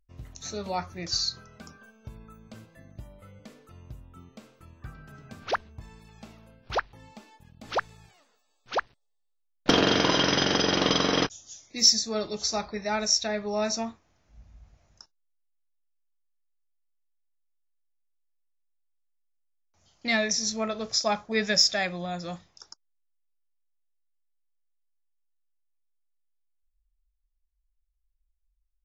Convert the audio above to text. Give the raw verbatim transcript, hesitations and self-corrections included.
So like this. This is what it looks like without a stabilizer. Now this is what it looks like with a stabilizer.